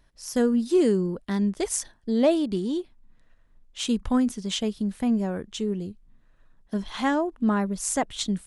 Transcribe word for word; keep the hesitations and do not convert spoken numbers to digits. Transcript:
So you and this lady," she pointed a shaking finger at Julie, "have held my reception